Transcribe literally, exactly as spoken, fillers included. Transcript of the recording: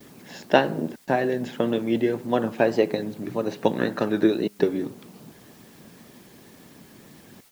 Stunned silence from the media for more than five seconds before the spokesman concluded the interview.